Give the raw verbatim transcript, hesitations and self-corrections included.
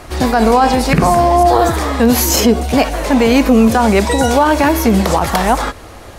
잠깐 놓아주시고. 연수씨. 네. 근데 이 동작 예쁘고 우아하게 할 수 있는 거 맞아요?